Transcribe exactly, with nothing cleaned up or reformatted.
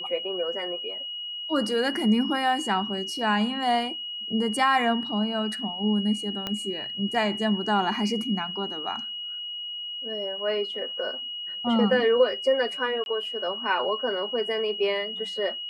决定留在那边？我觉得肯定会要想回去啊，因为你的家人、朋友、宠物那些东西你再也见不到了，还是挺难过的吧？对，我也觉得，我觉得嗯如果真的穿越过去的话，我可能会在那边就是